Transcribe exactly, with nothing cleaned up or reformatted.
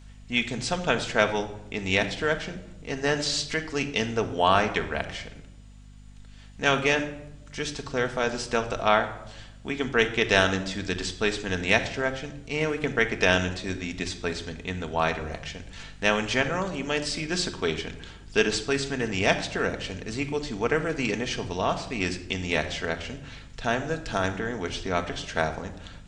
You can sometimes travel in the x direction and then strictly in the y direction. Now again, just to clarify this delta r, we can break it down into the displacement in the x direction, and we can break it down into the displacement in the y direction. Now in general, you might see this equation. The displacement in the x direction is equal to whatever the initial velocity is in the x direction times the time during which the object's traveling